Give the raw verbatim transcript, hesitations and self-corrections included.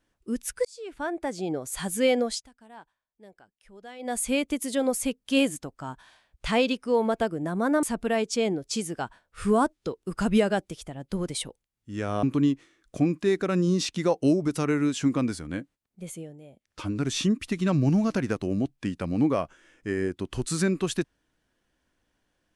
美しいファンタジーの梢の下からなんか巨大な製鉄所の設計図とか大陸をまたぐ生々サプライチェーンの地図がふわっと浮かび上がってきたらどうでしょう。いやー本当に根底から認識が大別される瞬間ですよね。ですよね。単なる神秘的な物語だと思っていたものが、えーと、突然として